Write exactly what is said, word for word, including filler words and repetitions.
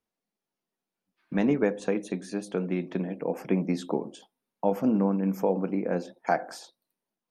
Many websites exist on the Internet offering these codes, often known informally as hacks.